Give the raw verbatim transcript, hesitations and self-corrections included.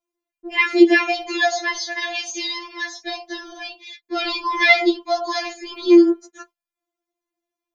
Gráficamente los personajes tienen un aspecto muy poligonal y poco definido.